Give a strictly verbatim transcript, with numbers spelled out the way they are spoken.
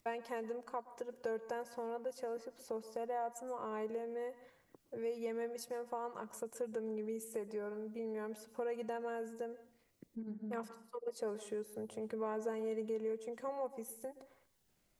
Ben kendimi kaptırıp dörtten sonra da çalışıp sosyal hayatımı, ailemi ve yemem içmemi falan aksatırdım gibi hissediyorum. Bilmiyorum, spora gidemezdim. Hı hı. Hafta sonu çalışıyorsun çünkü bazen yeri geliyor. Çünkü home office'sin.